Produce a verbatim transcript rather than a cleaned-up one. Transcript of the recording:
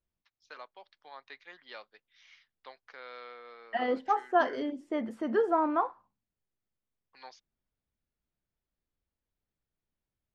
C'est la porte pour intégrer l'I A V. Donc, Euh, euh, je pense que tu, ça, tu... euh, c'est c'est deux ans, non? Non,